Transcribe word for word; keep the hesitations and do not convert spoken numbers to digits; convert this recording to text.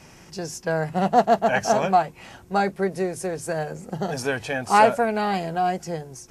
Just our Excellent. my my producer says. Is there a chance? Eye uh, for an eye on iTunes.